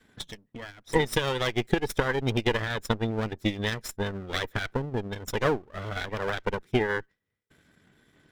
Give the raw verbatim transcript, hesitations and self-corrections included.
Yeah, absolutely. And so, like, it could have started, and he could have had something he wanted to do next. Then life happened, and then it's like, oh, uh, I got to wrap it up here.